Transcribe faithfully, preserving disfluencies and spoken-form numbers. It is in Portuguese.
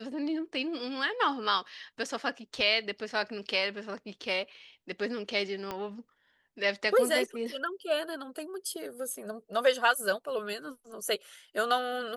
Não tem, não é normal. A pessoa fala que quer, depois fala que não quer, depois fala que quer, depois não quer de novo. Deve ter Pois é, acontecido. porque não quer, né? Não tem motivo, assim, não, não vejo razão, pelo menos, não sei. Eu não,